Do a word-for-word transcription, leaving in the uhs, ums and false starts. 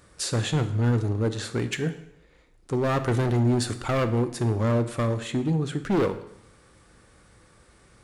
Session of Maryland Legislature, the law preventing the use of powerboats in wildfowl shooting was repealed.